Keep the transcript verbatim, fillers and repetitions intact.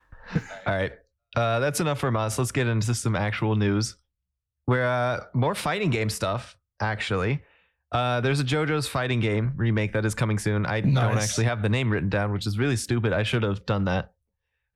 All right. Uh, that's enough from us. Let's get into some actual news. We're uh, more fighting game stuff, actually. Uh, there's a JoJo's Fighting Game remake that is coming soon. I nice. don't actually have the name written down, which is really stupid. I should have done that.